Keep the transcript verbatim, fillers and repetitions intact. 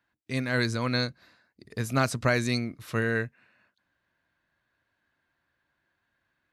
in Arizona. It's not surprising for